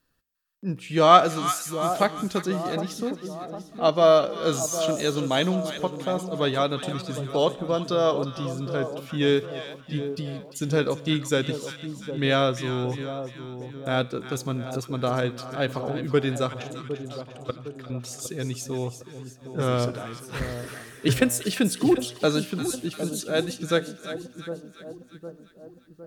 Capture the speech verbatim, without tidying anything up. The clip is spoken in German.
Ja, also es sind Fakten tatsächlich eher nicht so, aber es ist schon eher so 'n Meinungspodcast, aber ja, natürlich, die sind wortgewandter und die sind halt viel die die sind halt auch gegenseitig mehr so, ja, d dass man dass man da halt einfach auch über den Sachen das ist eher nicht so, äh ich finde es ich finde es gut. Also, ich finde es ich finde es ehrlich gesagt